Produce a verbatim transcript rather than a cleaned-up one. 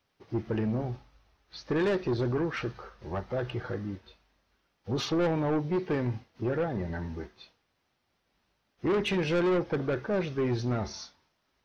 и плену, стрелять из игрушек, в атаке ходить, условно убитым и раненым быть. И очень жалел тогда каждый из нас,